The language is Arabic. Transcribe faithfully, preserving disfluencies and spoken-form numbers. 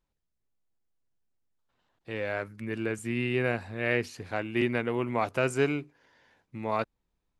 يا ابن اللذينة، ماشي خلينا نقول معتزل.